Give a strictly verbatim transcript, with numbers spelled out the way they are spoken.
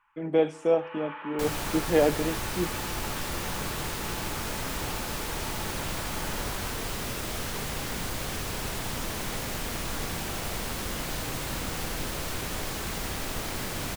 Une belle sœur qui est un peu qui est très agressive.